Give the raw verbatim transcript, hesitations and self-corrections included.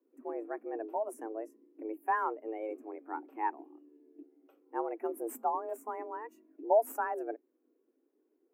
twenty's recommended bolt assemblies can be found in the eighty twenty product catalog. Now when it comes to installing the slam latch, both sides of it